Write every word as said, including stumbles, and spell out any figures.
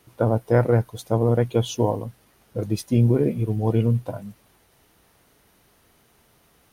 Buttava a terra e accostava l'orecchio al suolo, per distinguere i rumori lontani.